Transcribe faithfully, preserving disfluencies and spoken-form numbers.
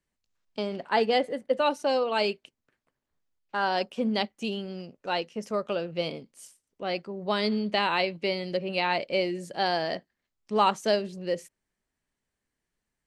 And I guess it's, it's also like uh connecting like historical events. Like one that I've been looking at is uh Lost of the